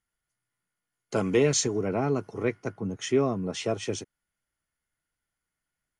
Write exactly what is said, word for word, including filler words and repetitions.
També assegurarà la correcta connexió amb les xarxes existents.